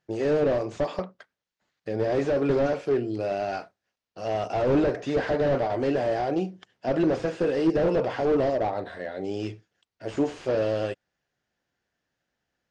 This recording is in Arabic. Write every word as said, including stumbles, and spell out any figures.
يقرا انصحك. يعني عايز قبل ما اقفل آه، آه، اقول لك دي حاجه انا بعملها، يعني قبل ما اسافر اي دوله بحاول اقرا عنها، يعني اشوف